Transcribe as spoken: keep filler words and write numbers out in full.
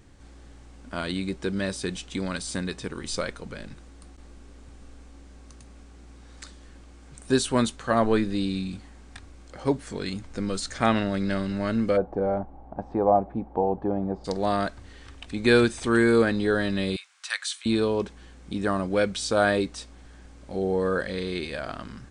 uh, you get the message, do you want to send it to the recycle bin? This one's probably the, hopefully, the most commonly known one, but uh, I see a lot of people doing this a lot. If you go through and you're in a text field, either on a website or a um,